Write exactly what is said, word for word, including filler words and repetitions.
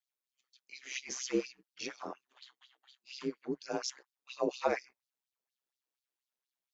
If she said jump, he would ask how high.